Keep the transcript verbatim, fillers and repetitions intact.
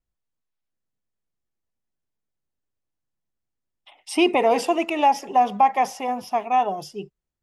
Sí, pero eso de que las, las vacas sean sagradas y